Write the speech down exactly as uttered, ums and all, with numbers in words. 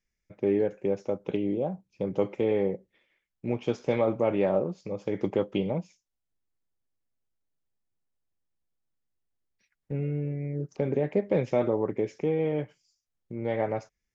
Bastante divertida esta trivia. Siento que muchos temas variados. No sé, ¿tú qué opinas? Mm, tendría que pensarlo porque es que me ganaste